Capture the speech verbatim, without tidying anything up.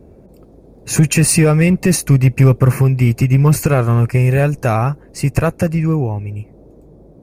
Successivamente studi più approfonditi dimostrarono che in realtà si tratta di due uomini.